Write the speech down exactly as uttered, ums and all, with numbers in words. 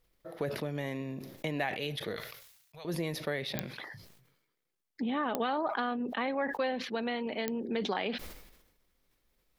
with women in that age group? What was the inspiration? Yeah, well, um, I work with women in midlife.